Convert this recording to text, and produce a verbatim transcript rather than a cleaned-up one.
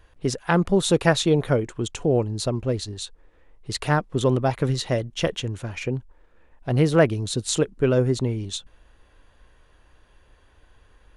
His ample Circassian coat was torn in some places, his cap was on the back of his head Chechen fashion, and his leggings had slipped below his knees.